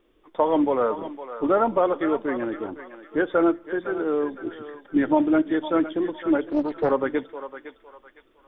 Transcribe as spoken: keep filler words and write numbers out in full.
tog'am bo'ladi. Ular ham baliq yeb o'tirgan ekan. Men sanat mehmon bilan kelibsan, kim bu kim aytdi, bu Qorabaka